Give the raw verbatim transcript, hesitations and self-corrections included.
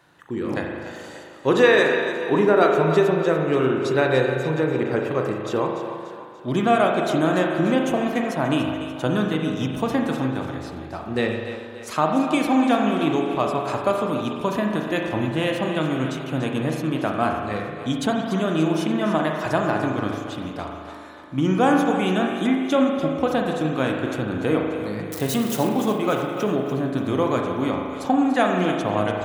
있고요. 네. 어제 우리나라 경제 성장률 지난해 성장률이 발표가 됐죠. 우리나라 그 지난해 국내 총생산이 전년 대비 이 퍼센트 성장을 했습니다. 네. 사 분기 성장률이 높아서 가까스로 이 퍼센트대 경제 성장률을 지켜내긴 했습니다만 네. 이천구 년 이후 십 년 만에 가장 낮은 그런 수치입니다. 민간 소비는 일 점 구 퍼센트 증가에 그쳤는데요. 네. 대신 정부 소비가 육 점 오 퍼센트 늘어가지고요. 성장률 저하를